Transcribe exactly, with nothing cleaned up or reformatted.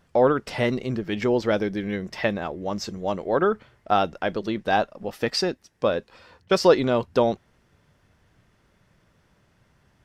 order ten individuals rather than doing ten at once in one order. Uh, I believe that will fix it, but just to let you know, don't